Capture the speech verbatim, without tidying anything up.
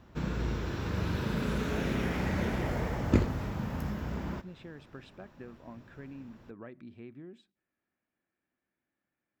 Share his perspective on creating the right behaviors